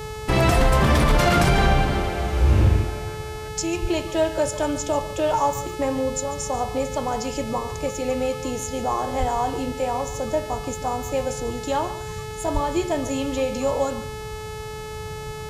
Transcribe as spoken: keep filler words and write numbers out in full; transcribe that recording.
Chief collector customs doctor Asif Mahmood Shah साहब ने समाजी खिदमात के सिले में तीसरी बार हलाल इम्तियाज सदर पाकिस्तान से वसूल किया। समाजी तंजीम रेडियो और